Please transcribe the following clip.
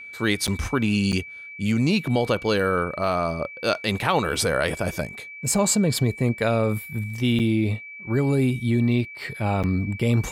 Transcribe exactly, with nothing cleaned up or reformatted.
create some pretty unique multiplayer uh, uh, encounters there, I, I think. This also makes me think of the really unique um, gameplay